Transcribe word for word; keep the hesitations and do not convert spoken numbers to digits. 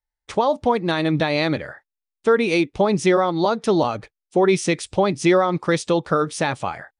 twelve point nine millimeters diameter, thirty-eight point zero millimeters lug to lug, forty-six point zero millimeters crystal curved sapphire.